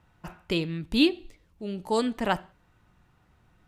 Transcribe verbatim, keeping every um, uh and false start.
tempi, un contrattempo